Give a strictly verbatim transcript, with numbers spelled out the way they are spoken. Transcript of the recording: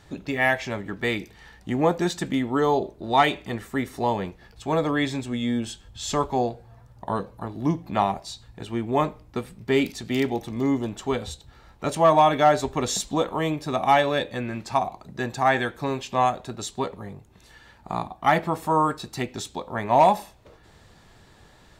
the action of your bait. You want this to be real light and free-flowing. It's one of the reasons we use circle or, or loop knots, is we want the bait to be able to move and twist. That's why a lot of guys will put a split ring to the eyelet and then, then tie their clinch knot to the split ring. Uh, I prefer to take the split ring off,